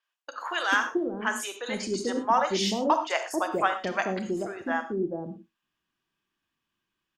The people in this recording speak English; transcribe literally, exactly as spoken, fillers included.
Aquila has the ability to demolish objects by flying directly through them.